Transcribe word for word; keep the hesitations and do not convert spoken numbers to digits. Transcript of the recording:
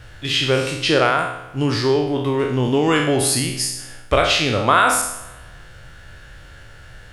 eles tiveram que tirar no jogo do, no, no Rainbow Six para a China, mas